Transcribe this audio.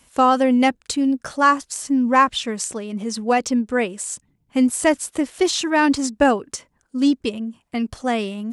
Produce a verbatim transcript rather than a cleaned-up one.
Father Neptune clasps him rapturously in his wet embrace, and sets the fish around his boat, leaping and playing.